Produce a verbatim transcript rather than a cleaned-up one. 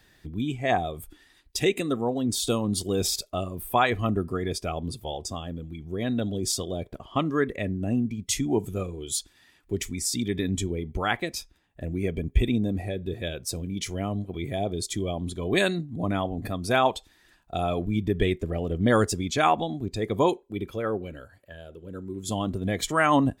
We have taken the Rolling Stones list of five hundred greatest albums of all time, and we randomly select one hundred ninety-two of those, which we seeded into a bracket, and we have been pitting them head to head. So in each round, what we have is two albums go in, one album comes out. Uh, we debate the relative merits of each album. We take a vote. We declare a winner. Uh, the winner moves on to the next round.